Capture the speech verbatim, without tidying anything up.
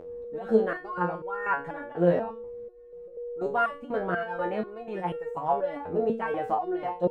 แล้วคือนางต้องอาละวาดขนาดนั้นเลยเหรอรู้ป่ะที่มันมาวันนี้ไม่มีแรงจะซ้อมเลยไม่มีใจจะซ้อมเลย